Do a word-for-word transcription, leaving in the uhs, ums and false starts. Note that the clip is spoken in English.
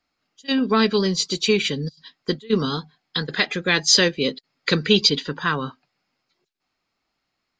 Two rival institutions, the Duma and the Petrograd Soviet, competed for power.